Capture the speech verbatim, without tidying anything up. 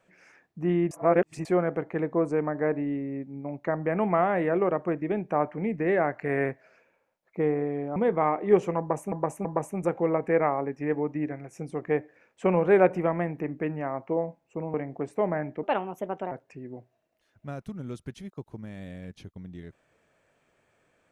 di fare posizione perché le cose magari non cambiano mai, allora poi è diventata un'idea che, che a me va. Io sono abbastanza, abbastanza, abbastanza collaterale, ti devo dire, nel senso che sono relativamente impegnato, sono ora in questo momento Però un osservatore attivo. Ma tu nello specifico come, cioè, come dire,